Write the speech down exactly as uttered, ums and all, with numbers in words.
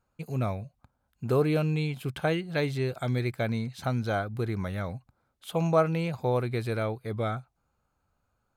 उनाव, डोरियननि जुथाइ रायजो अमेरिकानि सानजा बोरिमायाव समबारनि हर गेजेराव एबा